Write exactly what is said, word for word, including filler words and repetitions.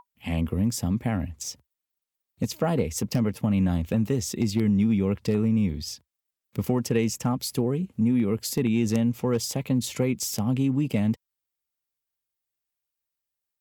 angering some parents. It's Friday, September twenty-ninth, and this is your New York Daily News. Before today's top story, New York City is in for a second straight soggy weekend.